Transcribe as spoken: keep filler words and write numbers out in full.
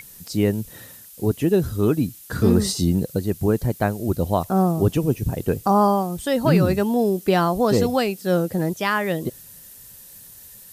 间我觉得合理可行、嗯、而且不会太耽误的话、嗯、我就会去排队哦，所以会有一个目标、嗯、或者是为着可能家人